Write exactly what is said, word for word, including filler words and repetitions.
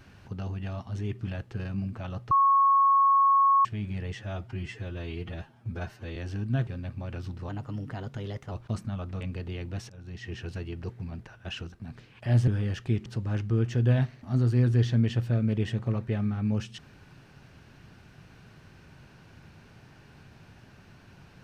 oda, hogy az épület munkálata végére és április elejére befejeződnek, jönnek majd az udvarnak a munkálata, illetve a használatban engedélyek beszerzés és az egyéb dokumentálásodnak. Ez a helyes két szobás bölcsöde, az az érzésem és a felmérések alapján már most